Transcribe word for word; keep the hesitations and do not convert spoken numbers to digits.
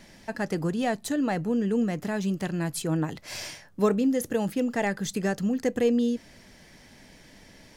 categoria cel mai bun lungmetraj internațional. Vorbim despre un film care a câștigat multe premii.